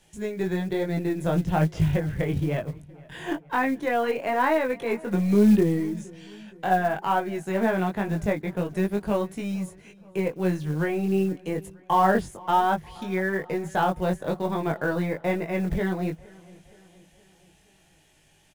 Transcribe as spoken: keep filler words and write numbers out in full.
Listening to Them Damn Indians on Talk Jive Radio. I'm Kelly, and I have a case of the Mondays. Uh, obviously, I'm having all kinds of technical difficulties. It was raining its arse off here in southwest Oklahoma earlier, and, and apparently